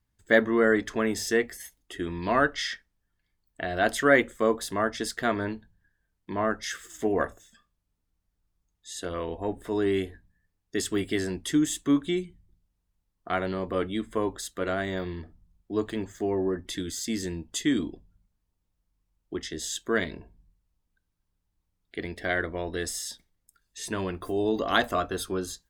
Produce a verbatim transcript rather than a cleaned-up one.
February twenty-sixth to March. Uh, that's right, folks. March is coming. March fourth. So hopefully this week isn't too spooky. I don't know about you folks, but I am looking forward to season two, which is spring. Getting tired of all this snow and cold. I thought this was